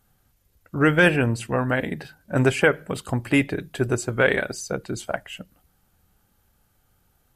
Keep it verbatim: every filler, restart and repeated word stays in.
Revisions were made and the ship was completed to the surveyor's satisfaction.